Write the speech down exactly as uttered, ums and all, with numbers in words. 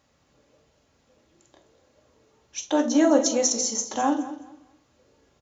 что делать если сестра